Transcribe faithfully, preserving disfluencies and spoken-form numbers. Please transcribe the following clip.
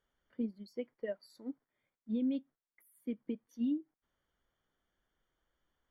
entreprises du secteur sont Yemeksepetti,